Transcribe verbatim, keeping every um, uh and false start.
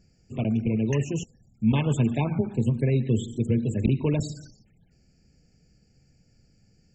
para micronegocios, manos al campo, que son créditos de proyectos agrícolas,